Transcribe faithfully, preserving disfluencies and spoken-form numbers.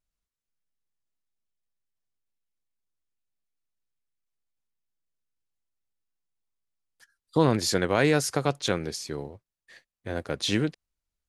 そうなんですよね。バイアスかかっちゃうんですよ。いや、なんか自分、